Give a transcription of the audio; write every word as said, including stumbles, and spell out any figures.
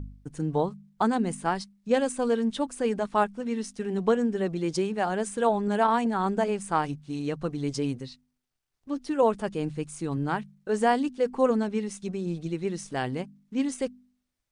yanıtın bol, ana mesaj, yarasaların çok sayıda farklı virüs türünü barındırabileceği ve ara sıra onlara aynı anda ev sahipliği yapabileceğidir. Bu tür ortak enfeksiyonlar, özellikle koronavirüs gibi ilgili virüslerle, virüse